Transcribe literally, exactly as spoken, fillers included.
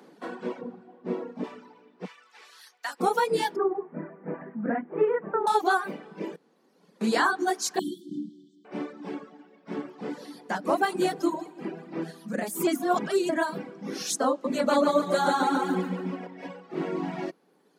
Такого нету в России слова яблочко. Такого нету в России озера, чтоб не болото.